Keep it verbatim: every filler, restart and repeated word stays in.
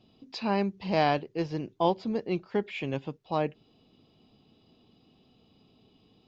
Time pad is an ultimate encryption if applied.